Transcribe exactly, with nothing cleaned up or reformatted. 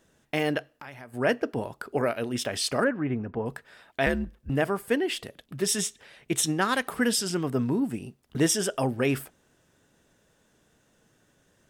And I have read the book, or at least I started reading the book, and never finished it. This is, it's not a criticism of the movie. This is a Rafe